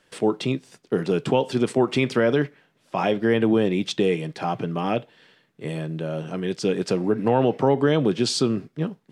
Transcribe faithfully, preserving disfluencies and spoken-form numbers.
fourteenth or the twelfth through the fourteenth rather, five grand to win each day in top and mod. And uh, I mean, it's a it's a normal program with just some, you know,